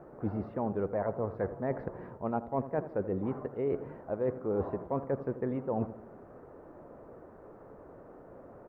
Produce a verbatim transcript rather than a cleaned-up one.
acquisition de l'opérateur SatMex, on a trente-quatre satellites et avec euh, ces trente-quatre satellites, on